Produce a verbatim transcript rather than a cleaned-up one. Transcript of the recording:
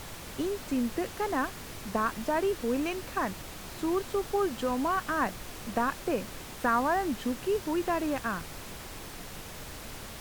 ᱤᱧ ᱪᱤᱱᱛᱟᱹᱜ ᱠᱟᱱᱟ ᱫᱟᱜ ᱡᱟᱹᱲᱤ ᱦᱩᱭ ᱞᱮᱱᱠᱷᱟᱱ ᱥᱩᱨᱼᱥᱩᱯᱩᱨ ᱡᱚᱢᱟᱜ ᱟᱨ ᱫᱟᱜ ᱛᱮ ᱥᱟᱶᱟᱨᱟᱱ ᱡᱷᱩᱸᱠᱤ ᱦᱩᱭ ᱫᱟᱲᱮᱭᱟᱜᱼᱟ ᱾